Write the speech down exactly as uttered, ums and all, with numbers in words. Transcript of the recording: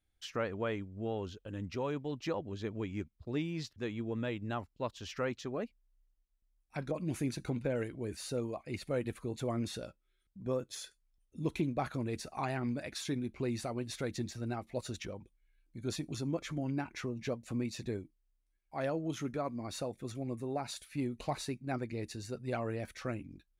straight away was an enjoyable job? Was it, were you pleased that you were made nav plotter straight away? I've got nothing to compare it with, so it's very difficult to answer. But looking back on it, I am extremely pleased I went straight into the nav plotter's job, because it was a much more natural job for me to do. I always regard myself as one of the last few classic navigators that the R A F trained.